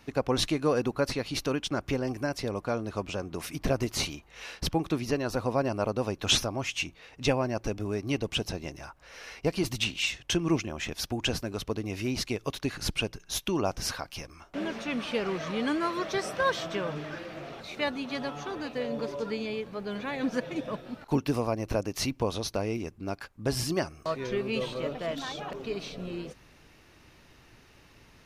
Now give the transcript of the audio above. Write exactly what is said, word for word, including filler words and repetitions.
polskiego, edukacja historyczna, pielęgnacja lokalnych obrzędów i tradycji. Z punktu widzenia zachowania narodowej tożsamości działania te były nie do przecenienia. Jak jest dziś? Czym różnią się współczesne gospodynie wiejskie od tych sprzed stu lat z hakiem? No czym się różni? No nowoczesnością. Świat idzie do przodu, te gospodynie podążają za nią. Kultywowanie tradycji pozostaje jednak bez zmian. Oczywiście też pieśni.